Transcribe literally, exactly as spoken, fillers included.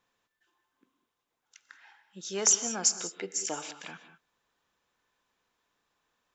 если наступит завтра